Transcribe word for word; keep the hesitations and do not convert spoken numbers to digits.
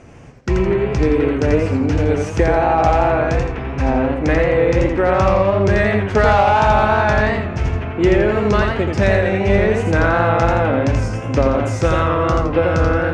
Erasing the sky have made groan and cry. You might contending is nice, but something